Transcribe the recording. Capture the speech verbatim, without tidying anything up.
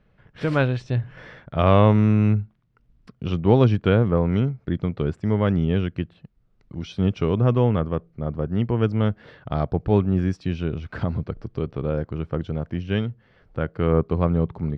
Čo máš ešte? Um, že dôležité veľmi pri tomto estimovaní je, že keď už si niečo odhadol na dva, na dva dní povedzme a po pol dní zistíš, že, že kámo, tak toto je teda akože fakt, že na týždeň, tak to hlavne odkomunikuj.